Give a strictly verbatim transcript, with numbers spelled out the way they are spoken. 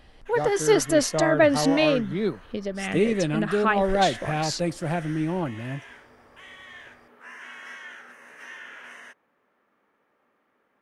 What Doctor does this Broussard, disturbance how mean? Are you? He demanded. Steven, I'm doing all right, voice. pal. Thanks for having me on, man.